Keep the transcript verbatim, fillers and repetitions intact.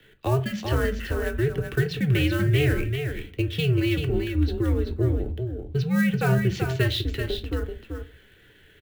All this time, however, the prince remained unmarried, and King Leopold, who was growing old, was worried about the succession to the throne.